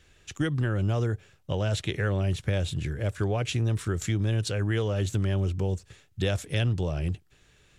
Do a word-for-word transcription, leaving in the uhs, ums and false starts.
Scribner, another Alaska Airlines passenger. After watching them for a few minutes, I realized the man was both deaf and blind.